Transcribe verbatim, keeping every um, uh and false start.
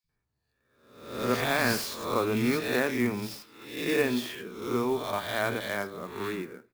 The plans for the new stadiums didn't go ahead as agreed.